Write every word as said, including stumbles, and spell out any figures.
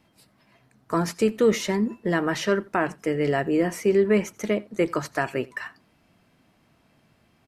Constituyen la mayor parte de la vida silvestre de Costa Rica.